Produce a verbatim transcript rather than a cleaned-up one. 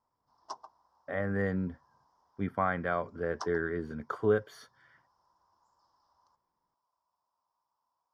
and then we find out that there is an eclipse